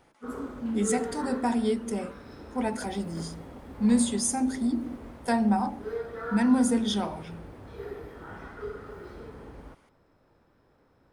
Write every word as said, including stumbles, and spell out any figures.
Les acteurs de Paris étaient, pour la tragédie, Monsieur Saint-Prix, Talma, Mademoiselle Georges.